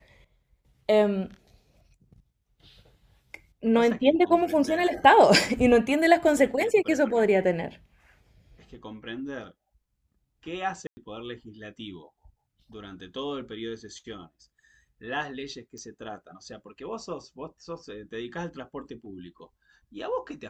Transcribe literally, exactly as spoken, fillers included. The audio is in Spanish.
em, no entiende cómo funciona el Estado y no entiende las consecuencias que eso podría tener. Es que comprender qué hace el Poder Legislativo durante todo el periodo de sesiones, las leyes que se tratan, o sea, porque vos sos, vos sos, eh, te dedicás al transporte público, ¿y a vos qué te